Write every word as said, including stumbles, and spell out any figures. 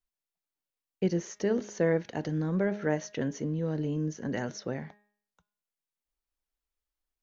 It is still served at a number of restaurants in New Orleans and elsewhere.